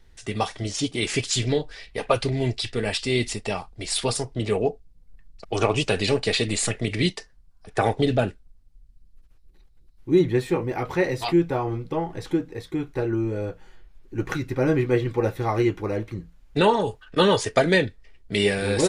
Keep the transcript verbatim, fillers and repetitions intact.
C'est des marques mythiques et effectivement, il n'y a pas tout le monde qui peut l'acheter, et cetera. Mais soixante mille euros, aujourd'hui, tu as des gens qui achètent des cinq mille huit à quarante mille balles. Oui, bien sûr, mais après, est-ce Ah, que t'as en même temps, est-ce que, est-ce que t'as le, euh, le prix n'était pas le même, j'imagine, pour la Ferrari et pour la Alpine. non, non, non, c'est pas le même. Mais Donc euh, voilà,